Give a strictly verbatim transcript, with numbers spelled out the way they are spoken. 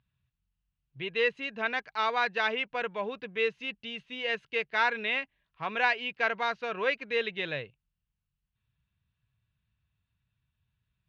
विदेशी धनक आवाजाही पर बहुत बेसी टी सी एस के कारणेँ हमरा ई करबासँ रोकि देल गेलै।